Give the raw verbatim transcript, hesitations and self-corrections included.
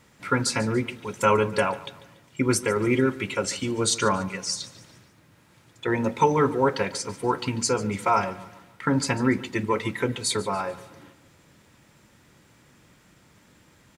Prince Henry without a doubt. He was their leader because he was strongest. During the polar vortex of fourteen seventy-five, Prince Henrique did what he could to survive.